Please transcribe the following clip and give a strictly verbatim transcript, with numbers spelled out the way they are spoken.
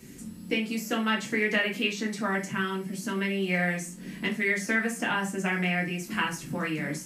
Thank you so much for your dedication to our town for so many years and for your service to us as our mayor these past four years.